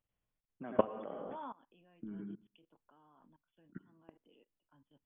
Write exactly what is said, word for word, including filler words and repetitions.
なんかあった？は意外と味うん。付けとか、なんかそういうの考えてるって感じだっ